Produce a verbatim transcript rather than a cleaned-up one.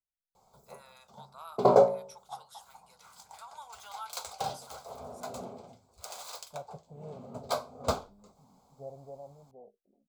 E, o da e, çok çalışmayı gerektiriyor ama hocalar çok gösterdi. Ya katılıyorum. Yarım dönemde de